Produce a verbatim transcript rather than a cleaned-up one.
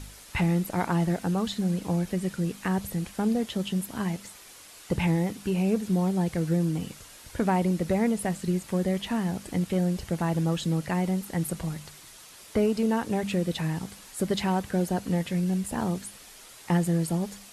Parents are either emotionally or physically absent from their children's lives. The parent behaves more like a roommate, providing the bare necessities for their child and failing to provide emotional guidance and support. They do not nurture the child, so the child grows up nurturing themselves. As a result,